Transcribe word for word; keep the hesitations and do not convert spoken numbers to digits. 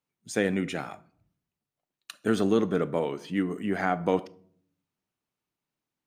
say a new job. There's a little bit of both. You you have both